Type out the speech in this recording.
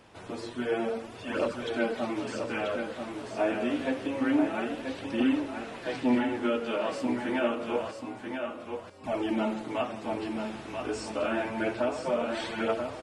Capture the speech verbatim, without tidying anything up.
Was wir hier aufgestellt haben, ist der I D-Hacking-Ring. D-Hacking-Ring wird aus dem Fingerabdruck von jemandem gemacht, von jemandem gemacht. Ist ein Metapher,